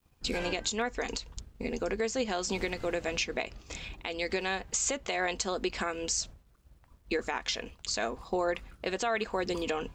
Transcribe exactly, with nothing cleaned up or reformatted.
So you're going to get to Northrend. You're going to go to Grizzly Hills, and you're going to go to Venture Bay. And you're going to sit there until it becomes your faction. So Horde. If it's already Horde, then you don't